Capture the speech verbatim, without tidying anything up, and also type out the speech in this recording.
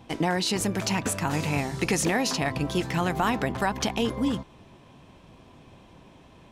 It nourishes and protects colored hair because Nourished Hair can keep color vibrant for up to eight weeks.